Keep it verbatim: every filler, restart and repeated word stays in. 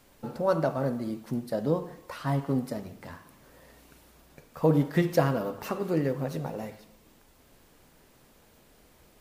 통한다고 하는데 이 궁자도 달 궁자니까 거기 글자 하나만 파고들려고 하지 말라.